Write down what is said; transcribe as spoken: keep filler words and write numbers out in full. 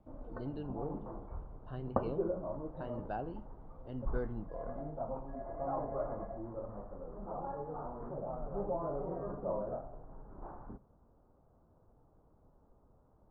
Lindenwold, Pine Hill, Pine Valley, and Birdingville.